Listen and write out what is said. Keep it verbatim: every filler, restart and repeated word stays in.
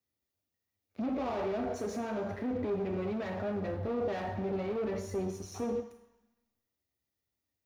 Juba oli otsa saanud gripihirmu nime kandev toode, mille juures seisis silt